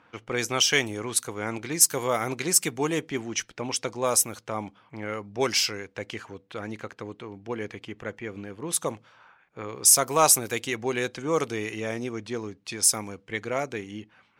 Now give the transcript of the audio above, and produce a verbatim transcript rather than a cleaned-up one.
В произношении русского и английского английский более певуч, потому что гласных там больше таких вот, они как-то вот более такие пропевные в русском. Согласные такие более твердые, и они вот делают те самые преграды и